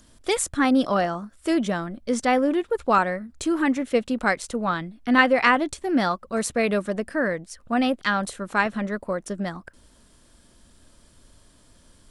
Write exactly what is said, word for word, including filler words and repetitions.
This piney oil, thujone, is diluted with water, two hundred fifty parts to one, and either added to the milk or sprayed over the curds, one eighth ounce for five hundred quarts of milk.